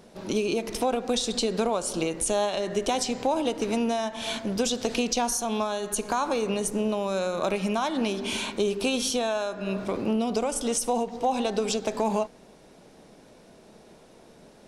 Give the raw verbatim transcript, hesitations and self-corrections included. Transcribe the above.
Як твори пишуть дорослі, це дитячий погляд, і він дуже такий часом цікавий, ну, оригінальний, який, ну, дорослі свого погляду вже такого